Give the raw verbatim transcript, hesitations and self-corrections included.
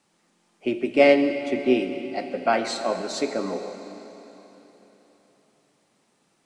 He began to dig at the base of the sycamore.